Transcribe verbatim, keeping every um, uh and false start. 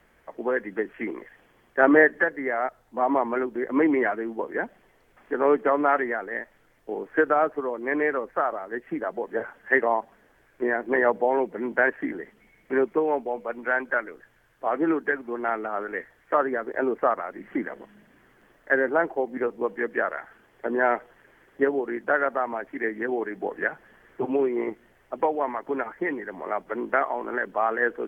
အခုပဲဒီဘက်ရှိနေဒါမဲ့တက်တရားဘာမှမလုပ်သေးအမိတ်မရသေးဘူးပေါ့ဗျာကျွန်တော်တို့ကျောင်းသားတွေကလည်းဟိုစစ်သားဆိုတော့နည်းနည်းတော့စတာလည်းရှိတာပေါ့ဗျာခေကောင်နှစ်ယောက်ပေါင်းလို့ဗန်တန်းရှိလေပြီးတော့သုံးယောက်ပေါင်းဗန်တန်းတက်လို့ဘာဖြစ်လို့တက်ကူနာလာတယ်လဲစရရပဲအဲ့လိုစတာရှိတာပေါ့အဲ့ဒါလန့်ခေါ်ပြီးတော့သူကပြောပြတာခင်ဗျာရဲဘော်တွေတက္ကသမှာရှိတဲ့ရဲဘော်တွေပေါ့ဗျာသူမို့ရင်အပေါက်ဝမှာခုနဟင်းနေတယ်မလားဗန်တန်းအောင်လည်းဘာလဲဆို